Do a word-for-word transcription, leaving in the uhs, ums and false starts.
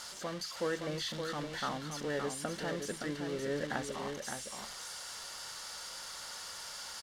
forms coordination compounds where it is sometimes abbreviated as O X.